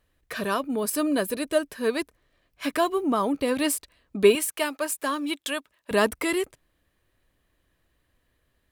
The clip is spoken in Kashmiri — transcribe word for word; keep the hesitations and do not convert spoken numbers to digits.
خراب موسم نظر تل تھٲوتھ ہٮ۪کا بہٕ ماونٹ ایوریسٹ بیس کیمپس تام یہ ٹرپ رد کٔرتھ؟